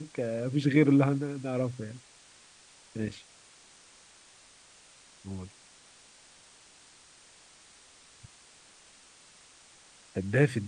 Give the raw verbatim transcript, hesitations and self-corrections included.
مفيش غير اللي احنا نعرفه يعني. ماشي. قول. هداف